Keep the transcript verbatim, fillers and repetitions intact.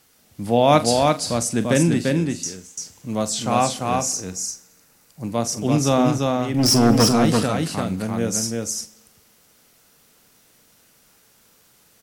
Wort, Wort was, lebendig was lebendig ist, ist und was scharf, und was scharf ist. ist und was und unser, unser Leben so bereichern, bereichern kann, wenn wir es